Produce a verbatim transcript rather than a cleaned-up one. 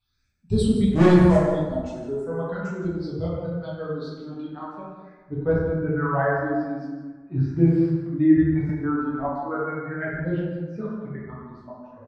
This would be great for any country, but from a country that is a permanent member of the Security Council, the question that arises is, is this leading the Security Council and then the United Nations itself to become dysfunctional?